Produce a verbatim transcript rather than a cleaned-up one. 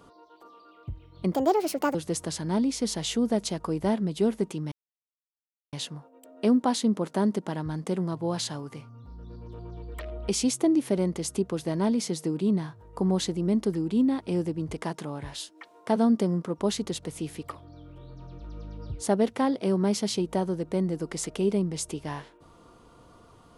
Entender os resultados destas análises axúdache a coidar mellor de ti mesmo. É un paso importante para manter unha boa saúde. Existen diferentes tipos de análises de urina, como o sedimento de urina e o de vinte e catro horas. Cada un ten un propósito específico. Saber cal é o máis axeitado depende do que se queira investigar.